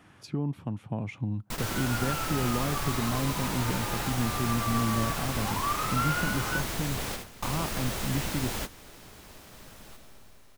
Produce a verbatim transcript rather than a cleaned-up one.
von Forschung, dass eben sehr viele Leute gemeinsam irgendwie an verschiedenen Themen miteinander arbeiten. Inwiefern ist das denn A, ein wichtiges